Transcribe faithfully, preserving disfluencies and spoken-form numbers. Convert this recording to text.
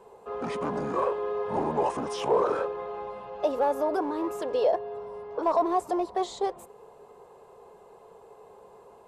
Ich bin hier, nur noch für zwei. Ich war so gemein zu dir. Warum hast du mich beschützt?